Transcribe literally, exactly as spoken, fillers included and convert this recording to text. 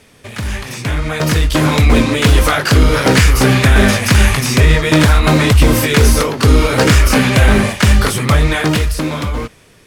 Take you home with me if I could tonight. And baby, I'ma make you feel so good tonight. Cause we might not get tomorrow.